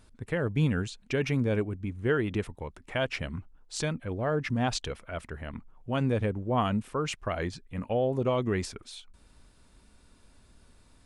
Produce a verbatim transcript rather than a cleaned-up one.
The Carabiners, judging that it would be very difficult to catch him, sent a large mastiff after him, one that had won first prize in all the dog races.